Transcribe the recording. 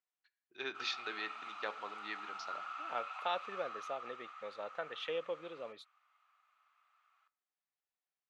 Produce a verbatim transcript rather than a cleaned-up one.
Eee, dışında bir etkinlik yapmadım diyebilirim sana. Ya, tatil beldesi abi ne bekliyorsun zaten de şey yapabiliriz ama is